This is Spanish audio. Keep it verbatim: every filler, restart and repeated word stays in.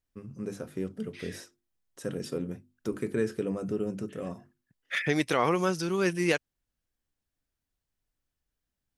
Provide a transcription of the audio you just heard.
Un un desafío, pero pues se resuelve. ¿Tú qué crees que es lo más duro en tu trabajo? En mi trabajo lo más duro es lidiar